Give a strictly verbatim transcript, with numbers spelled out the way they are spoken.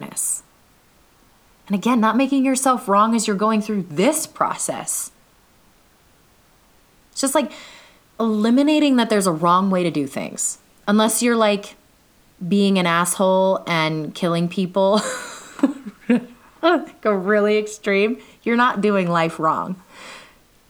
And again, not making yourself wrong as you're going through this process. It's just like eliminating that there's a wrong way to do things. Unless you're like being an asshole and killing people, go really extreme, you're not doing life wrong.